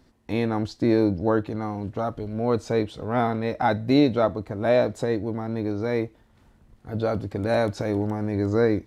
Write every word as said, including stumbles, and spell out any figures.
And I'm still working on dropping more tapes around that. I did drop a collab tape with my nigga Zay. I dropped a collab tape with my nigga Zay.